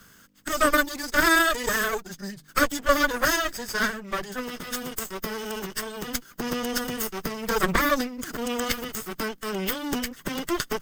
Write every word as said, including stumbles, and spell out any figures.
Cause all my niggas got it out the streets. I keep a hundred racks inside my jeans. Cause I'm ballin'.